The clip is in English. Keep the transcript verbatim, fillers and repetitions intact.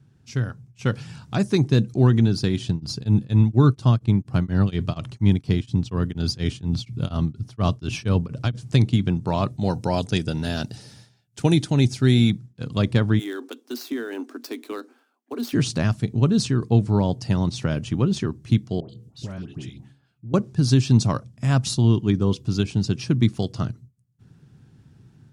Sure, sure. I think that organizations, and, and we're talking primarily about communications organizations um, throughout the show, but I think even broad, more broadly than that. twenty twenty-three, like every year, but this year in particular, what is your staffing? What is your overall talent strategy? What is your people strategy? What positions are absolutely those positions that should be full-time?